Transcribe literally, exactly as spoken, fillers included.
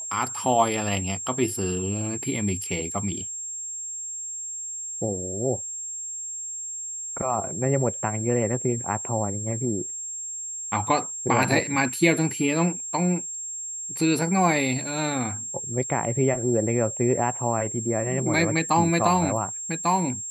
อาร์ตทอยอะไรเงี้ยก็ไปซื้อที่ เอ็ม บี เค ก็มีโอ้ก็น่าจะหมดตังค์เยอะเลยถ้าซื้ออาร์ทอยอย่างเงี้ยพี่เอาก็มาไทยคือแบบไม่มาเที่ยวทั้งทีต้องต้องซื้อสักหน่อยเออผมไม่กะไอ้ซื้ออย่างอื่นเลยแบบซื้ออาร์ทอยทีเดียวน่าจะหมดไม่แบบว่าไม่ต้องสี่กล่อไม่ต้องงแล้วอะไม่ต้อง